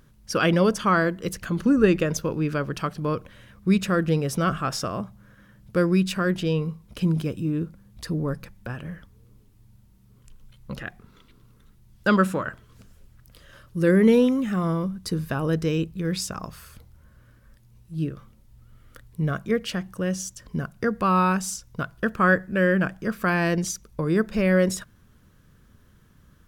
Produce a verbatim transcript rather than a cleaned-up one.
So I know it's hard. It's completely against what we've ever talked about. Recharging is not hustle, but recharging can get you to work better. Okay. Number four, learning how to validate yourself. You, not your checklist, not your boss, not your partner, not your friends or your parents.